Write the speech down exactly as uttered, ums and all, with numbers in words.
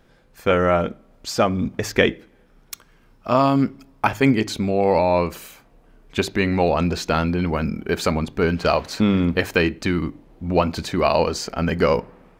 for uh, some escape? Um, I think it's more of just being more understanding when if someone's burnt out, mm. if they do one to two hours and they go,